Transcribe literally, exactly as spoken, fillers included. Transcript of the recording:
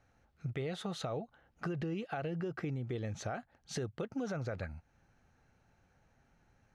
बे ससआव गोदै आरो गोखैनि बेलेन्सआ जोबोद मोजां जादों।